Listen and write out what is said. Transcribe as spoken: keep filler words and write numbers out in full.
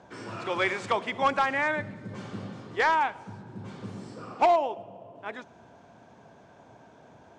Let's go, ladies. Let's go. Keep going dynamic. Yes. Hold. Now just